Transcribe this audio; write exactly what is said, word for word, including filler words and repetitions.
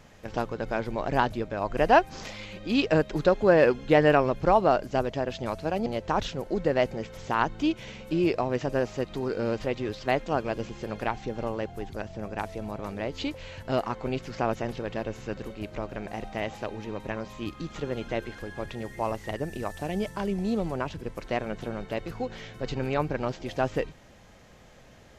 tako da kažemo, Radio Beograda i e, u toku je generalna proba za večerašnje otvaranje je tačno u devetnaest sati i ovaj, sada se tu e, sređuju svetla, gleda se scenografija, vrlo lepo izgleda scenografija, moram vam reći. E, ako niste u Sava centru večeras, drugi program R T S-a uživo prenosi i Crveni tepih koji počinje u pola sedam i otvaranje, ali mi imamo našeg reportera na crvenom tepihu, pa će nam i on prenositi šta se